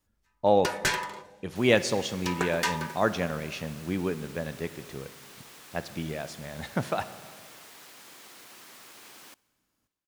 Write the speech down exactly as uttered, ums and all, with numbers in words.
Oh, if we had social media in our generation, we wouldn't have been addicted to it. That's B S, man.